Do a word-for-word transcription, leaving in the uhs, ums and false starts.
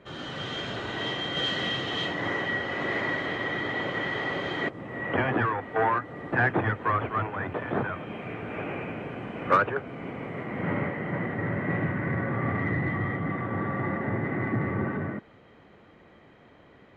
two zero four, taxi across runway two seven. Roger.